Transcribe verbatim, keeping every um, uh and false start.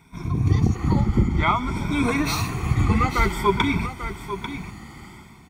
Ja, omdat het nu is. Komt net uit de fabriek. Net uit de fabriek.